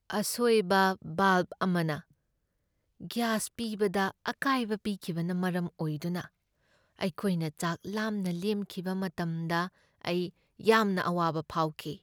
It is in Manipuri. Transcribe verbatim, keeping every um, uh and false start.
ꯑꯁꯣꯏꯕ ꯚꯦꯜꯚ ꯑꯃꯅ ꯒ꯭ꯌꯥꯁ ꯄꯤꯕꯗ ꯑꯀꯥꯏꯕ ꯄꯤꯈꯤꯕꯅ ꯃꯔꯝ ꯑꯣꯏꯗꯨꯅ ꯑꯩꯈꯣꯏꯅ ꯆꯥꯛ ꯂꯥꯝꯅ ꯂꯦꯟꯈꯤꯕ ꯃꯇꯝꯗ ꯑꯩ ꯌꯥꯝꯅ ꯑꯋꯥꯕ ꯐꯥꯎꯈꯤ꯫